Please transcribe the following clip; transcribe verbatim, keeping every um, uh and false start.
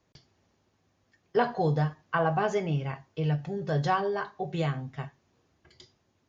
La coda ha la base nera e la punta gialla o bianca.